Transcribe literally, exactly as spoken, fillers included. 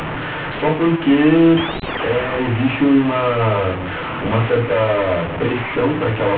só porque é, existe uma, uma certa pressão para que ela